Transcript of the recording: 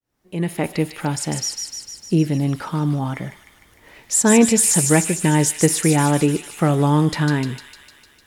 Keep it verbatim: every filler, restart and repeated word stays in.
ineffective process, even in calm water. Scientists have recognized this reality for a long time.